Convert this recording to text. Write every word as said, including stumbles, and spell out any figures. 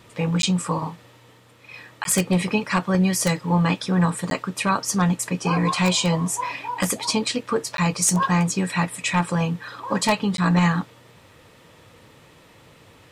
you've been wishing for. A significant couple in your circle will make you an offer that could throw up some unexpected irritations, as it potentially puts paid to some plans you have had for travelling or taking time out.